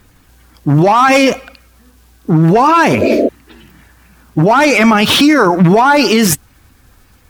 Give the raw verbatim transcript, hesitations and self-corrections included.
Why? Why? Why am I here? Why is